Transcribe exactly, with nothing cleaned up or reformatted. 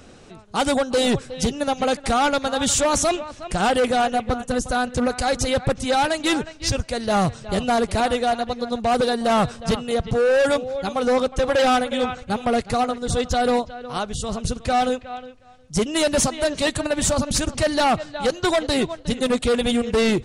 അതുകൊണ്ട് ജിന്ന് നമ്മളെ കാണുമെന്ന വിശ്വാസം കാര്യകാരണബന്ധത്തിന്റെ സ്ഥാനത്തുള്ള കാഴ്ചയെ പറ്റിയാണെങ്കിൽ ശിർക്കല്ല. എന്നാൽ കാര്യകാരണബന്ധമൊന്നും ബാധകമല്ല. ജിന്ന് എപ്പോഴും നമ്മൾ ലോകത്തെവിടെയാണെങ്കിലും നമ്മളെ കാണുമെന്ന് ചോദിച്ചാലോ ആ വിശ്വാസം ശിർക്കാണ്. ജിന്ന് എന്റെ ശബ്ദം കേൾക്കുമെന്ന വിശ്വാസം ശിർക്കല്ല. എന്തുകൊണ്ട്? ജിന്നിന് കേൾവിയുണ്ട്.